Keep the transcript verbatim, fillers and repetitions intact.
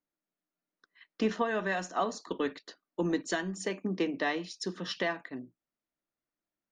Die Feuerwehr ist ausgerückt, um mit Sandsäcken den Deich zu verstärken.